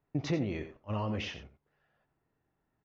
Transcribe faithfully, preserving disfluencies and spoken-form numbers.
continue on our mission.